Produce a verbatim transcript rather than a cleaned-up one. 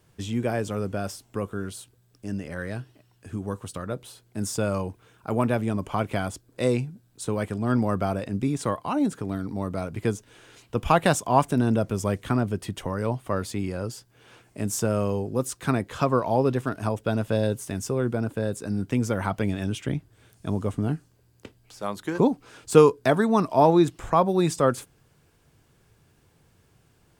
you guys are the best brokers in the area who work with startups. And so I wanted to have you on the podcast, A, so I can learn more about it, and B, so our audience can learn more about it, because the podcasts often end up as like kind of a tutorial for our C E Os. And so let's kind of cover all the different health benefits, ancillary benefits, and the things that are happening in the industry. And we'll go from there. Sounds good. Cool. So everyone always probably starts